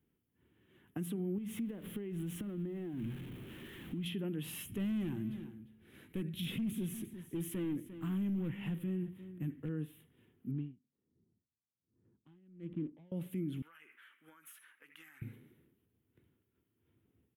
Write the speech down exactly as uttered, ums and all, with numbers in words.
And so when we see that phrase, the Son of Man, we should understand that Jesus is saying, I am where heaven and earth meet. I am making all things right once again.